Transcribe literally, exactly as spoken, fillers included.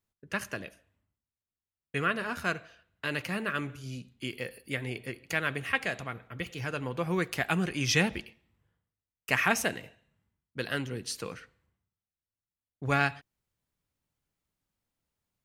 تختلف. بمعنى آخر أنا كان عم بي يعني كان عم بينحكى، طبعا عم بيحكي هذا الموضوع هو كأمر إيجابي كحسنة بالأندرويد ستور، و